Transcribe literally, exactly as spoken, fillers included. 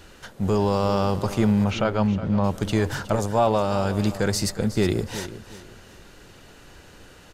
было плохим шагом на пути развала Великой Российской империи.